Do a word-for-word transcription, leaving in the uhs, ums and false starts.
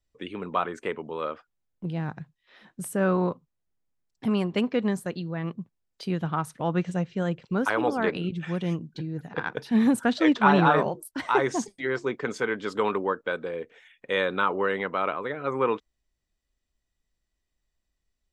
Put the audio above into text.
the human body is capable of. Yeah. So, I mean, thank goodness that you went to the hospital, because I feel like most I people our didn't. age wouldn't do that, especially twenty year olds. I, I seriously considered just going to work that day and not worrying about it. I was like, I was a little